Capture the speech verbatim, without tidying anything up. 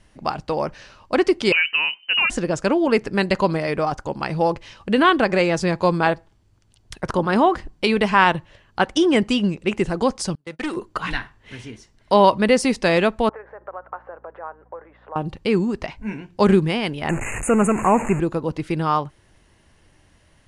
vart år. Och det tycker jag så det är ganska roligt, men det kommer jag ju då att komma ihåg. Och den andra grejen som jag kommer att komma ihåg är ju det här att ingenting riktigt har gått som det brukar. Nej, precis. Och med det syftar jag då på till exempel att Azerbaijan och Ryssland är ute. Mm. Och Rumänien, sådana som alltid brukar gå till final.